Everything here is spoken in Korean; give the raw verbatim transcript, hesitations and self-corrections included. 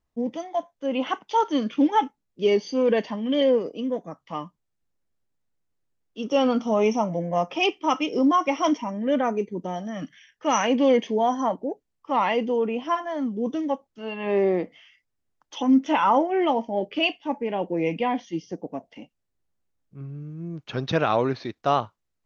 모든 것들이 합쳐진 종합 예술의 장르인 것 같아. 이제는 더 이상 뭔가 케이팝이 음악의 한 장르라기보다는 그 아이돌을 좋아하고 그 아이돌이 하는 모든 것들을 전체 아울러서 케이팝이라고 얘기할 수 있을 것 같아. 음, 전체를 아울릴 수 있다.